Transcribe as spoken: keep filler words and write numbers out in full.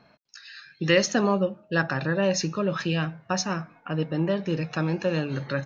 De este modo, la carrera de Psicología pasa a depender directamente del Rector.